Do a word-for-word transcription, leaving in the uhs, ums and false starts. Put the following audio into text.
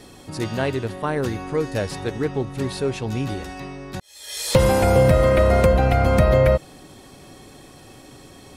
ignited a fiery protest that rippled through social media.